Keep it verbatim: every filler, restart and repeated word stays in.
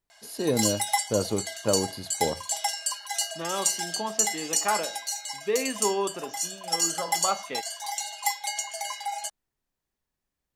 ser, né? Para outros esportes. Não, sim, com certeza. Cara, vez ou outra, assim, eu jogo basquete.